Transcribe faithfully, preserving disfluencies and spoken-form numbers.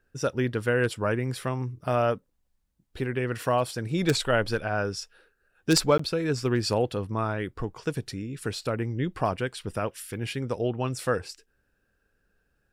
that lead to various writings from uh, Peter David Frost, and he describes it as, "This website is the result of my proclivity for starting new projects without finishing the old ones first."